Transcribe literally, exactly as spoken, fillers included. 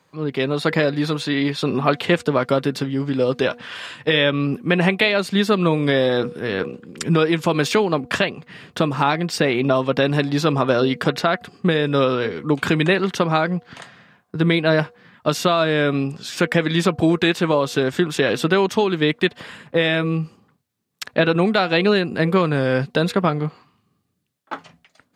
igen, og så kan jeg ligesom sige, sådan, hold kæft, det var et godt interview, vi lavede der. Øhm, men han gav os ligesom nogle, øh, øh, noget information omkring Tom Hagen-sagen, og hvordan han ligesom har været i kontakt med noget, øh, nogle kriminelle, Tom Hagen. Det mener jeg. Og så, øh, så kan vi ligesom bruge det til vores øh, filmserie, så det er utrolig vigtigt. Øh, er der nogen, der har ringet ind angående øh, Danskerbanko?